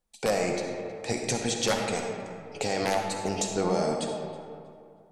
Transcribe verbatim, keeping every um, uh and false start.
Spade picked up his jacket and came out into the road.